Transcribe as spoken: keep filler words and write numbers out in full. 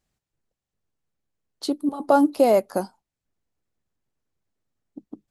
Tipo uma panqueca.